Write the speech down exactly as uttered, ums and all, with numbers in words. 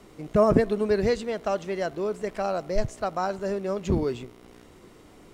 Então, havendo o número regimental de vereadores, declaro abertos os trabalhos da reunião de hoje.